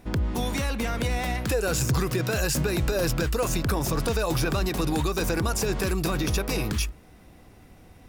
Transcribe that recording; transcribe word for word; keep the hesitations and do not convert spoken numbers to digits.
Uwielbiam je. Teraz w grupie P S B i P S B Profi komfortowe ogrzewanie podłogowe Thermacell Therm dwadzieścia pięć.